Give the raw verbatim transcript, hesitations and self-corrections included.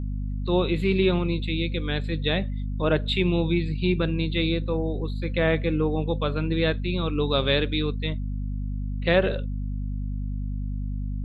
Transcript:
तो इसीलिए होनी चाहिए कि मैसेज जाए, और अच्छी मूवीज ही बननी चाहिए। तो उससे क्या है कि लोगों को पसंद भी आती हैं और लोग अवेयर भी होते हैं। खैर,